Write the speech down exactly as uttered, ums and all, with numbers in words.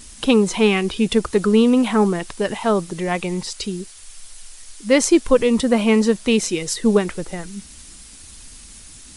King's hand he took the gleaming helmet that held the dragon's teeth. This he put into the hands of Theseus, who went with him.